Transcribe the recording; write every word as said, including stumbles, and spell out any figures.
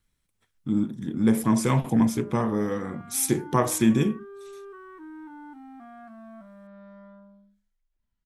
Les Français ont commencé par, euh, c- par céder.